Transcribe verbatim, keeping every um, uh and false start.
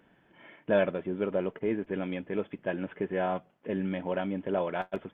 La verdad sí es verdad lo que dices, el ambiente del hospital no es que sea el mejor ambiente laboral, pues